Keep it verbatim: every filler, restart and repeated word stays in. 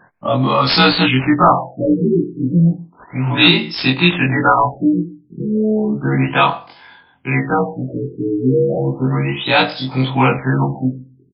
Ah bah ça, ça je sais pas. Une voulait, c'était se débarrasser de l'État. L'État, c'est le monnaie fiat qui contrôle absolument tout.